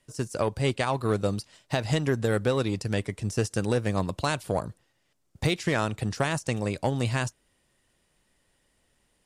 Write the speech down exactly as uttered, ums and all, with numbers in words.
its opaque algorithms have hindered their ability to make a consistent living on the platform. Patreon, contrastingly, only has